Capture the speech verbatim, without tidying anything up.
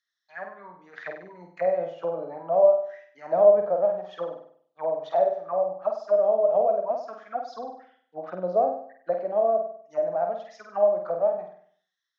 عني وبيخلّيني كاره الشغل، لإن هو يعني هو بيكرّهني في شغلي، هو مش عارف إن هو مقصّر هو هو اللي مقصّر في نَفْسه وفي النظام، لكن هو يعني ما عملش حسابه إن هو بيكرّهني